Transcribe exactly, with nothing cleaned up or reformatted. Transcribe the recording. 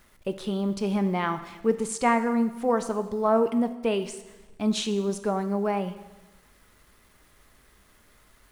It came to him now with the staggering force of a blow in the face, and she was going away.